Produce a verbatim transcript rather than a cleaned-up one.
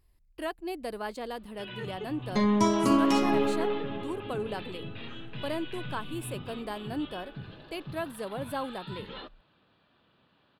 ट्रकने दरवाजाला धडक दिल्यानंतर सुरक्षारक्षक दूर पळू लागले, परंतु काही सेकंदांनंतर ते ट्रकजवळ जाऊ लागले.